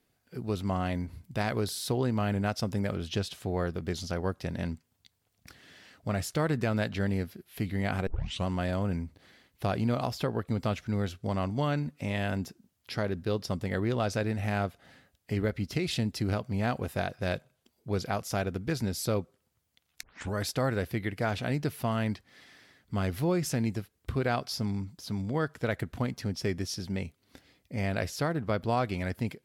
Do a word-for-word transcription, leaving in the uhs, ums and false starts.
was mine. That was solely mine and not something that was just for the business I worked in. And when I started down that journey of figuring out how to do it on my own and thought, you know, I'll start working with entrepreneurs one-on-one and try to build something, I realized I didn't have a reputation to help me out with that, that was outside of the business. So where I started, I figured, gosh, I need to find my voice. I need to put out some some work that I could point to and say, this is me. And I started by blogging. And I think